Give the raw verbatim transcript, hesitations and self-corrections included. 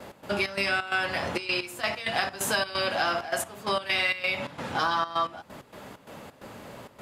Evangelion, the second episode of Escaflowne. Um,